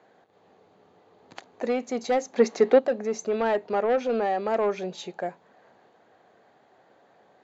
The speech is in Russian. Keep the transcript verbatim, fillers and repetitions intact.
Третья часть проституток, где снимает мороженое мороженщика.